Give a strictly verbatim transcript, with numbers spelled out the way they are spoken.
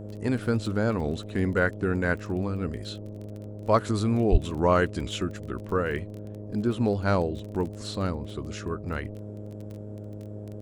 inoffensive animals came back their natural enemies. Foxes and wolves arrived in search of their prey, and dismal howls broke the silence of the short night.